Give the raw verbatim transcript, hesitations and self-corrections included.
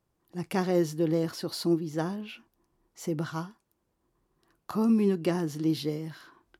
la caresse de l'air sur son visage, ses bras, comme une gaze légère.